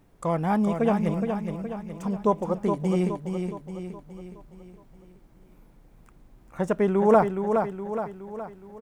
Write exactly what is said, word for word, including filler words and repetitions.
ก่อนหน้านี้ก็ยังเห็นก็ยังเห็นก็ยังเห็นทำตัวปกติดีใครจะไปรู้ล่ะ